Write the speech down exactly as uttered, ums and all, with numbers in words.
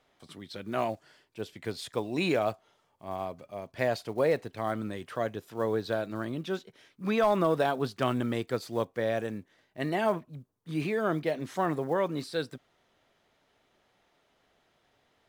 So we said no, just because Scalia uh, uh, passed away at the time and they tried to throw his hat in the ring. And just, we all know that was done to make us look bad. And, and now you hear him get in front of the world and he says the